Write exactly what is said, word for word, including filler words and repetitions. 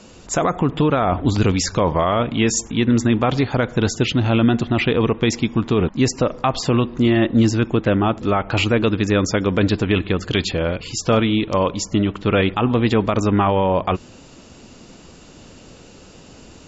Cała kultura uzdrowiskowa jest jednym z najbardziej charakterystycznych elementów naszej europejskiej kultury. Jest to absolutnie niezwykły temat. Dla każdego odwiedzającego będzie to wielkie odkrycie. Historii, o istnieniu której albo wiedział bardzo mało, albo